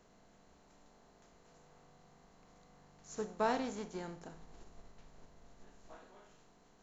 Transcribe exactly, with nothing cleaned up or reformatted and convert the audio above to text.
судьба резидента